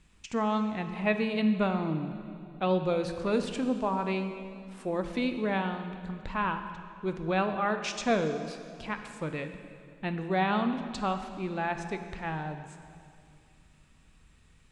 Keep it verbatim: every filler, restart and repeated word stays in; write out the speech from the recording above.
Strong and heavy in bone, elbows close to the body, four feet round, compact, with well-arched toes, cat-footed, and round, tough, elastic pads.